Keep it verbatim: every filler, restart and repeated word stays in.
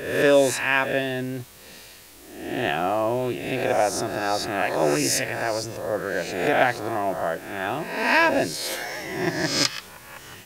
bills happen. You know, you think about something else, and you're like, oh, wait a second, that wasn't the road regression. Get back to the normal part, you know? It happens.